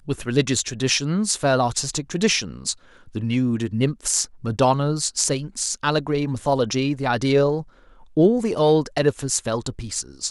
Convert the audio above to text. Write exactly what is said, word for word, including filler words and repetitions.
with religious traditions fell artistic traditions, the nude nymphs, Madonnas, saints, allegory, mythology, the ideal. All the old edifice fell to pieces.